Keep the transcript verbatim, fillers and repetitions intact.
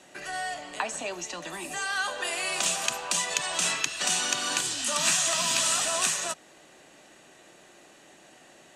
I say we steal the rings.